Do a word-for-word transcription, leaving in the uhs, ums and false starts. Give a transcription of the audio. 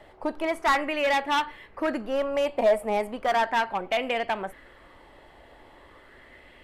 खुद के लिए स्टैंड भी ले रहा था, खुद गेम में तहस नहस भी कर रहा था, कंटेंट दे रहा था, मस्त